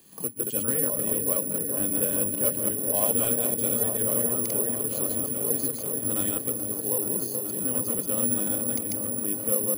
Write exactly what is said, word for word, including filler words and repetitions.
click the generate audio button, and then Calculator will automatically generate the audio recording for System Voice. And then I put close. And then once I'm done, then I can leave go.